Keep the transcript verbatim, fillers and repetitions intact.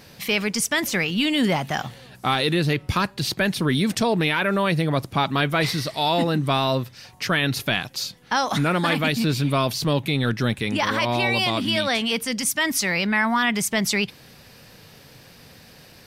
Favorite dispensary? You knew that, though. Uh, it is a pot dispensary. You've told me. I don't know anything about the pot. My vices all involve trans fats. Oh. None of my vices involve smoking or drinking. Yeah, They're Hyperion Healing. Meat. It's a dispensary, a marijuana dispensary.